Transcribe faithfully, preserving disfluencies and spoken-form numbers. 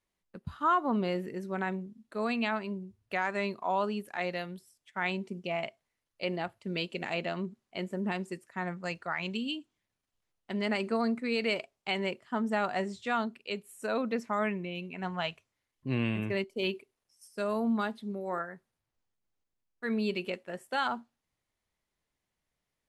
The problem is, is when I'm going out and gathering all these items, trying to get enough to make an item, and sometimes it's kind of like grindy, and then I go and create it and it comes out as junk. It's so disheartening, and I'm like, it's Mm, gonna take so much more for me to get the stuff.